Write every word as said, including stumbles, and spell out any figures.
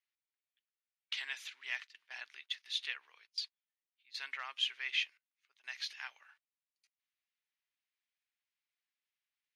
Kenneth reacted badly to the steroids. He's under observation for the next hour.